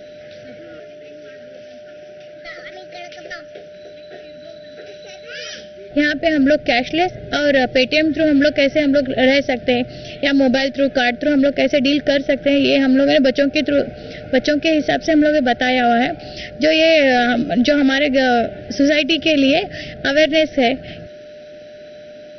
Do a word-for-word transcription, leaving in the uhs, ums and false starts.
यहाँ पे हम लोग कैशलेस और पेटीएम थ्रू हम लोग कैसे हम लोग रह सकते हैं या मोबाइल थ्रू कार्ड थ्रू हम लोग कैसे डील कर सकते हैं, ये हम लोगों ने बच्चों के थ्रू बच्चों के हिसाब से हम लोगों ने बताया हुआ है, जो ये जो हमारे सोसाइटी के लिए अवेयरनेस है